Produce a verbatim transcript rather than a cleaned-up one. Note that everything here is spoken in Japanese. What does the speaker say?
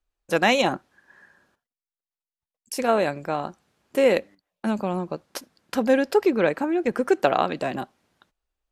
じゃないやん。違うやんか。で、だからなんか、た食べる時ぐらい髪の毛くくったらみたいな。